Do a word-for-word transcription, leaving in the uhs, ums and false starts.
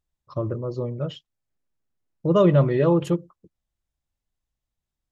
Kaldırmaz oyunlar. O da oynamıyor ya. O çok